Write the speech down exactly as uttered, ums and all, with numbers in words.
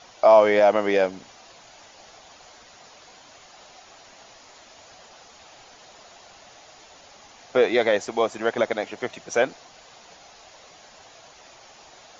Oh yeah, I remember. Yeah. But yeah, okay. So, well, so do you reckon like an extra fifty percent?